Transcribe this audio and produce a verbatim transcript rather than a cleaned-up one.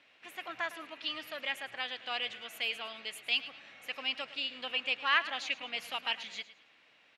Que você contasse um pouquinho sobre essa trajetória de vocês ao longo desse tempo. Você comentou que em noventa e quatro, acho que começou a parte de